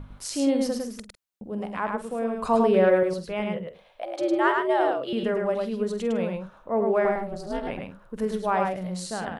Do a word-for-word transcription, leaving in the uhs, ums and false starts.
seen him since when the Aberfoyle colliery was abandoned, and did not know either what he was doing or where he was living with his wife and his son.